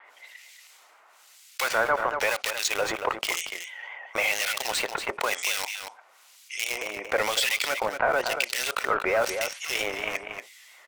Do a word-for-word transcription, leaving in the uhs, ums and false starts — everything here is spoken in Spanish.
Pues a la frontera, por decirlo así, porque me genera como cierto tipo de miedo. Eh, pero me gustaría que me comentaras, ya que pienso que lo olvidaste. Eh,